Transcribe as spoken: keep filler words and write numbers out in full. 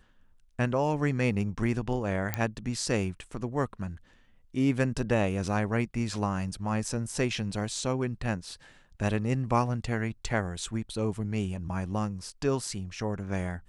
and all remaining breathable air had to be saved for the workmen. Even today, as I write these lines, my sensations are so intense that an involuntary terror sweeps over me and my lungs still seem short of air.